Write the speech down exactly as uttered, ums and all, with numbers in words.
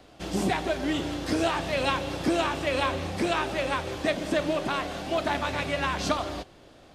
C'est de lui, craser là, craser là, craser là. Depuis ces montagnes, montagnes pas gagner l'argent.